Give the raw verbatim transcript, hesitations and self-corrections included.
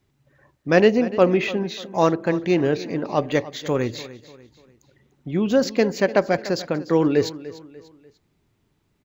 Managing permissions on containers in object storage. Users can set up access control lists.